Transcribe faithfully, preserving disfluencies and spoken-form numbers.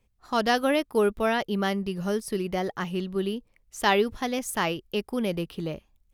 সদাগৰে কৰ পৰা ইমান দীঘল চুলিডাল আহিল বুলি চাৰিওফালে চাই একো নেদেখিলে